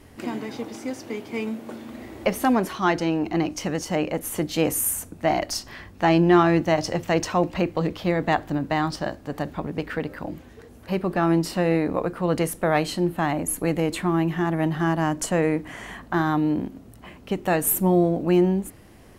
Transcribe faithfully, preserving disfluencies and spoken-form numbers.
Foundation Pasia speaking. If someone's hiding an activity, it suggests that they know that if they told people who care about them about it, that they'd probably be critical. People go into what we call a desperation phase, where they're trying harder and harder to um, get those small wins.